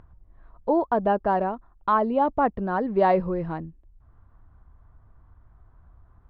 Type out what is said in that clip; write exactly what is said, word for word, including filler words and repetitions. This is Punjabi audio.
ਉਹ ਅਦਾਕਾਰਾ ਆਲੀਆ ਭੱਟ ਨਾਲ ਵਿਆਹੇ ਹੋਏ ਹਨ।